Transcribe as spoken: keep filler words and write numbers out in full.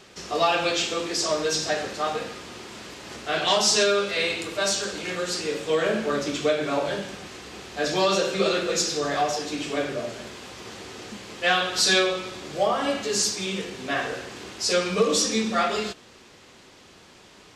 a lot of which focus on this type of topic. I'm also a professor at the University of Florida, where I teach web development, as well as a few other places where I also teach web development. Now, so why does speed matter? So most of you probably